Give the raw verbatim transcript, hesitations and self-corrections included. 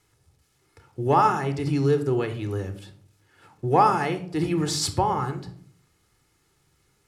Why did he live the way he lived? Why did he respond